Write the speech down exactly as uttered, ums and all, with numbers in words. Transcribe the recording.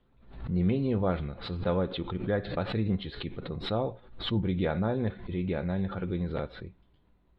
Не менее важно создавать и укреплять посреднический потенциал субрегиональных и региональных организаций.